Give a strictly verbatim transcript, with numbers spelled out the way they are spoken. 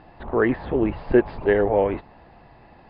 gracefully sits there while he's